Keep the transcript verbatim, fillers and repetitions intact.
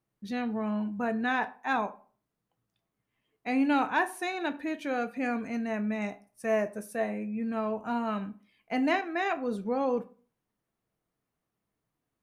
Jim Rome, but not out. And, you know, I seen a picture of him in that mat, sad to say, you know, um, and that mat was rolled